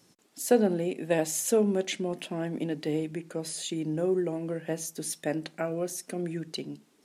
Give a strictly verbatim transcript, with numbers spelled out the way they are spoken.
Suddenly there's so much more time in a day because she no longer has to spend hours commuting.